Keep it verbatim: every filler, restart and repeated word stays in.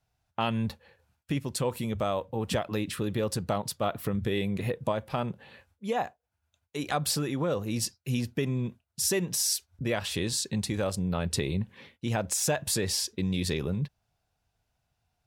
And people talking about, oh, Jack Leach, will he be able to bounce back from being hit by Pant? Yeah, he absolutely will. He's he's been, since the Ashes in two thousand nineteen, he had sepsis in New Zealand.